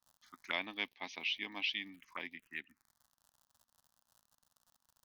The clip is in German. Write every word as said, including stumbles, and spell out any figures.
für kleinere Passagiermaschinen freigegeben.